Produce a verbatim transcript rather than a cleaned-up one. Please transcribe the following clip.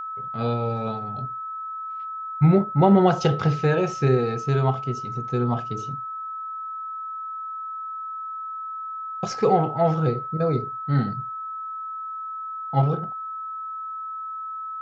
Euh, moi, moi, ma matière préférée, c'est, c'est le marketing. C'était le marketing. Parce que en, en vrai, mais oui, hmm, en vrai,